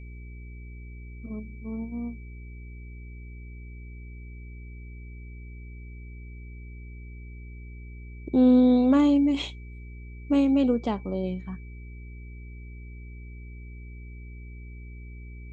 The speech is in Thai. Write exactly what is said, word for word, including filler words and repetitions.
อ๋ออืมไม่ไม่ไม่ไม่รู้จักเลยค่ะ